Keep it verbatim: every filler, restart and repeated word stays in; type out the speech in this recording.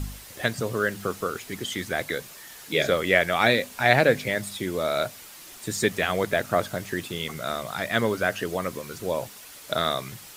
pencil her in for first because she's that good. Yeah. So yeah, no, I, I had a chance to uh, to sit down with that cross country team. Um, I, Emma was actually one of them as well. Um,